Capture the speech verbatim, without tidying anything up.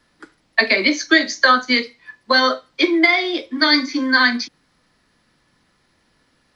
Okay, this group started, well, in May nineteen ninety.